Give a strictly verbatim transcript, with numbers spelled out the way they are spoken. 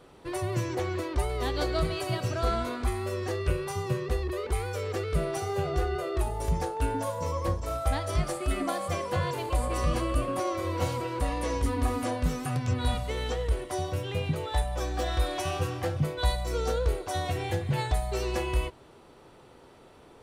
Nanogo Media Pro. Mang F C, Mas Eta, Mimi Sirin. Magerbong liwat pengai, laku bareng rapi.